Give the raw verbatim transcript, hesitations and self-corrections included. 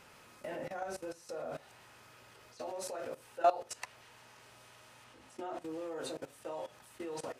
and it has this, uh, it's almost like a felt, it's not velour, it's like a felt, feels like